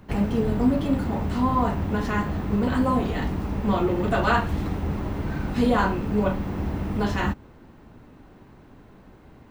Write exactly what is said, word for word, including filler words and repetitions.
การกินเราต้องไม่กินของทอดนะคะมันอร่อยอ่ะหมอรู้แต่ว่าพยายามงดนะคะ